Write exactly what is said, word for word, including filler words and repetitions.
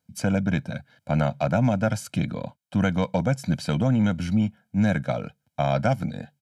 celebrytę, pana Adama Darskiego, którego obecny pseudonim brzmi Nergal, a dawny